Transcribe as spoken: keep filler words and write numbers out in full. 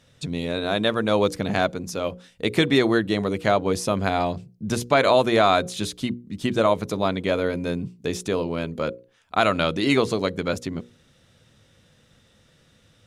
to me, and I never know what's going to happen. So it could be a weird game where the Cowboys somehow, despite all the odds, just keep keep that offensive line together and then they steal a win. But I don't know. The Eagles look like the best team.